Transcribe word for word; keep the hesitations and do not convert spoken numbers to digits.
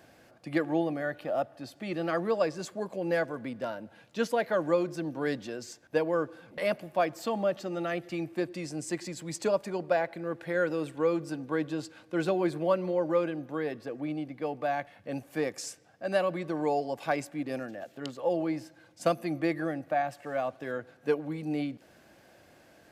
to get rural America up to speed. And I realize this work will never be done. Just like our roads and bridges that were amplified so much in the nineteen fifties and sixties, we still have to go back and repair those roads and bridges. There's always one more road and bridge that we need to go back and fix. And that'll be the role of high-speed internet. There's always something bigger and faster out there that we need.